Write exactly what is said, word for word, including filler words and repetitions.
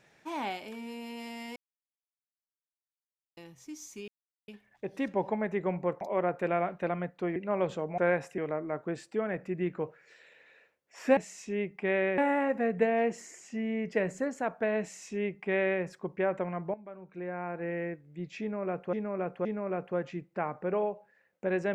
Eh, eh, sì, sì. E tipo come ti comporti? Ora te la, te la metto io, non lo so, monteresti io la, la questione e ti dico, se sì che eh, vedessi, cioè se sapessi che è scoppiata una bomba nucleare vicino alla tua, vicino alla tua, vicino alla tua città, però per esempio